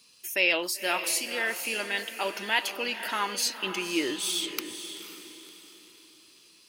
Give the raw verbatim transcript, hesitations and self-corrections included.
Fails, the auxiliary filament automatically comes into use.